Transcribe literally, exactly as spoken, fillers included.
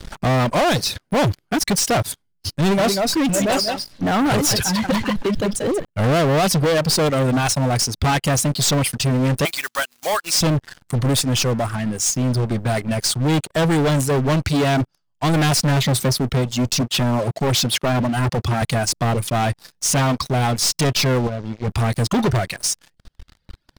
Um, all right. Well, that's good stuff. Anything else? Anything else? else? No, that's I think that's it. All right. Well, that's a great episode of the Mass on Alexis podcast. Thank you so much for tuning in. Thank you to Brenton Mortensen for producing the show behind the scenes. We'll be back next week, every Wednesday, one p.m. on the Mass Nationals Facebook page, YouTube channel. Of course, subscribe on Apple Podcasts, Spotify, SoundCloud, Stitcher, wherever you get podcasts, Google Podcasts.